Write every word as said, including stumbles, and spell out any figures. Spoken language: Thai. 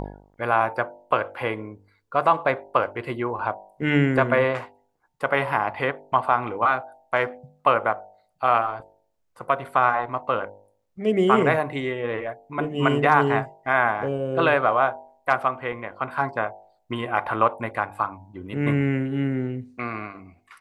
เวลาจะเปิดเพลงก็ต้องไปเปิดวิทยุครับอืมจะไปจะไปหาเทปมาฟังหรือว่าไปเปิดแบบเอ่อ Spotify มาเปิดไม่มีฟังได้ทันทีอะไรเงี้ยมันมันยากฮะอ่าก็เลยแบบว่าการฟังเพลงเนี่ยค่อนข้างจะมีอรรถรสในการฟังอยู่นิดนึงอืมอืม